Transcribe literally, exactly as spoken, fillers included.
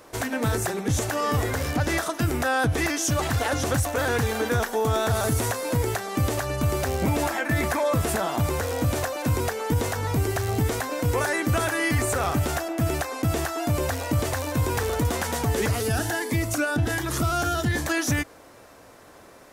فين مازال مشتاق غادي يخدم ما فيش واحد عجبه سباني من اخوات نوح الريكوتا ابراهيم داريسا يا يا لقيت من خارطي